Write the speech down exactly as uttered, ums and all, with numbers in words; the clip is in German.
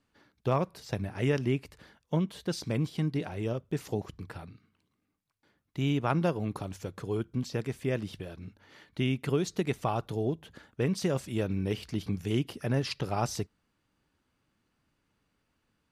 dort seine Eier legt und das Männchen die Eier befruchten kann. Die Wanderung kann für Kröten sehr gefährlich werden. Die größte Gefahr droht, wenn sie auf ihrem nächtlichen Weg eine Straße